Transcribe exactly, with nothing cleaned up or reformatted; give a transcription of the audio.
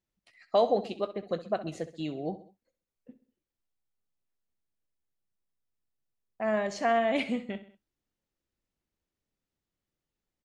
เขาก็คงคิดว่าเป็นคนที่แบบมีสกิลอ่าใช่